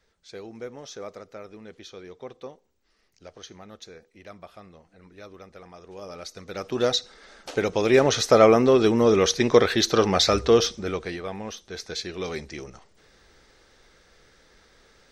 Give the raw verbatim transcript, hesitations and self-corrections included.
Según vemos, se va a tratar de un episodio corto. La próxima noche irán bajando ya durante la madrugada las temperaturas, pero podríamos estar hablando de uno de los cinco registros más altos de lo que llevamos de este siglo veintiuno.